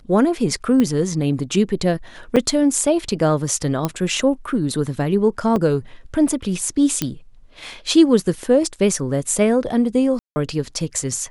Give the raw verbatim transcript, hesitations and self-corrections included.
One of his cruisers, named the Jupiter, returned safe to Galveston after a short cruise with a valuable cargo, principally specie. She was the first vessel that sailed under the authority of Texas.